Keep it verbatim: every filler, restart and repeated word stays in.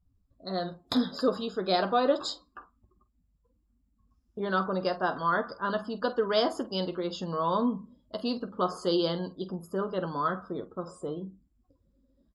Um, so if you forget about it, you're not going to get that mark. And if you've got the rest of the integration wrong, if you have the plus c in, you can still get a mark for your plus c.